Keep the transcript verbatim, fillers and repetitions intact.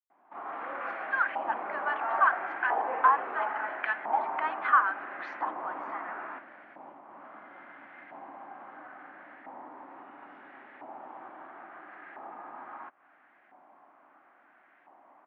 Stori ar gyfer plant ar arddegau gan Myrgain Haf yw Stablau Sena.